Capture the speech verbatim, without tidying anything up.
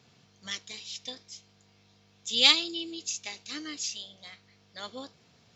また一つ、慈愛に満ちた魂が昇っ